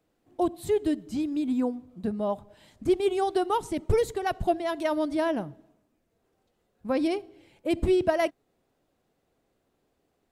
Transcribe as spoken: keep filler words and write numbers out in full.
Au-dessus de dix millions de morts. dix millions de morts, c'est plus que la Première Guerre mondiale. Vous voyez? Et puis, bah, la